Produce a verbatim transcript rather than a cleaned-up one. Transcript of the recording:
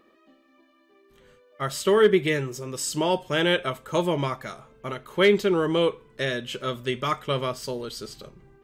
Our story begins on the small planet of Kovomaka, on a quaint and remote edge of the Baklava solar system.